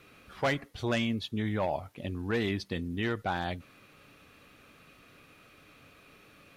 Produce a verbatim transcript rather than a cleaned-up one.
White Plains, New York, and raised in nearby